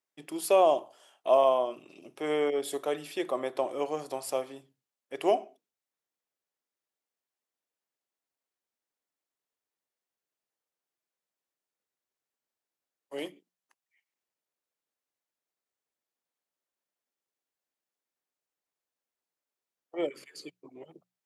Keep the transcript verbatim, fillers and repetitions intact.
Et tout ça euh, peut se qualifier comme étant heureuse dans sa vie. Et toi? Oui, oui, effectivement.